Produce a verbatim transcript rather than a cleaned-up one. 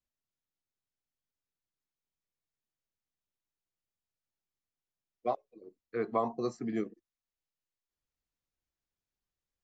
OnePlus. Evet, OnePlus'ı biliyorum.